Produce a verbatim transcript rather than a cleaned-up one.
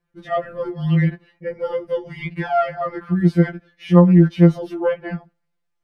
The job you really wanted, and the, the lead guy on the crew said, show me your chisels right now.